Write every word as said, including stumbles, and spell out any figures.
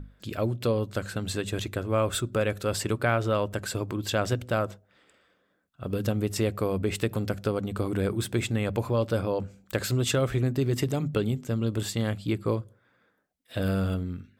auto, tak jsem si začal říkat, wow, super, jak to asi dokázal, tak se ho budu třeba zeptat. A byly tam věci jako běžte kontaktovat někoho, kdo je úspěšný a pochvalte ho. Tak jsem začal všechny ty věci tam plnit, tam byly prostě nějaký jako um,